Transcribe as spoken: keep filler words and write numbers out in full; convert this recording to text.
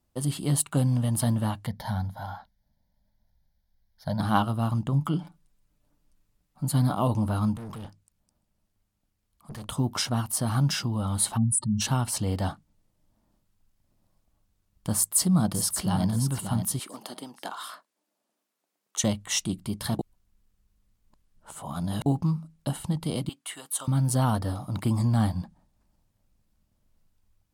er sich erst gönnen, wenn sein Werk getan war. Seine Haare waren dunkel und seine Augen waren dunkel. Und er trug schwarze Handschuhe aus feinstem Schafsleder. Das Zimmer des Kleinen befand sich unter dem Dach. Jack stieg die Treppe. Vorne oben öffnete er die Tür zur Mansarde und ging hinein.